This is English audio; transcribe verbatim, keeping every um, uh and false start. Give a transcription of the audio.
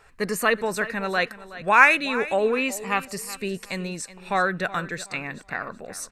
The disciples are kind of like, why do you always have to speak in these hard to understand parables?